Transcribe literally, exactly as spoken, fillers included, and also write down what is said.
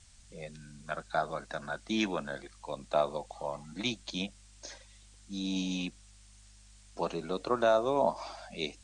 en mercado alternativo, en el contado con liqui. Y por el otro lado, este,